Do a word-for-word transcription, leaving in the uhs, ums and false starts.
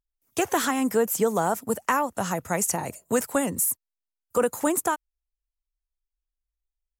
Get the high-end goods you'll love without the high price tag with Quince. Go to quince dot com.